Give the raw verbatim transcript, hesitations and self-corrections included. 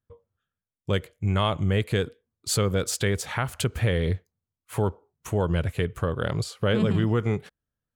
like not make it so that states have to pay for for Medicaid programs, right? Mm-hmm. Like we wouldn't